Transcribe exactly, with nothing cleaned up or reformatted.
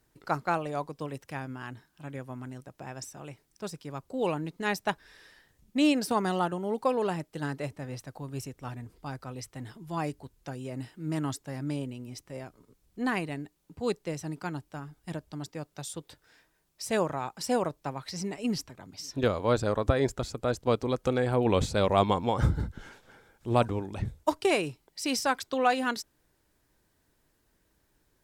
Kallio, kun tulit käymään Radiovamman iltapäivässä. Oli tosi kiva kuulla nyt näistä niin Suomenladun ulkoilulähettilään tehtävistä kuin Visitlahden paikallisten vaikuttajien menosta ja meiningistä. Ja näiden puitteissa niin kannattaa ehdottomasti ottaa sut seuraa, seurattavaksi sinne Instagramissa. Joo, voi seurata Instassa tai sitten voi tulla tuonne ihan ulos seuraamaan mua ladulle. Okei, siis saaks tulla ihan